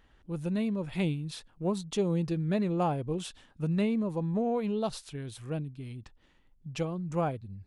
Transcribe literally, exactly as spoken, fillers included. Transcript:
With the name of Haynes was joined in many libels the name of a more illustrious renegade, John Dryden.